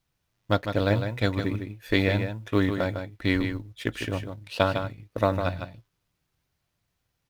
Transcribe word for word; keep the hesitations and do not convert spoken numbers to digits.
Magdalen, Cewri, Ffeuen, Clwyfau, Piw, Sipsiwn, Llai, Fronhaul.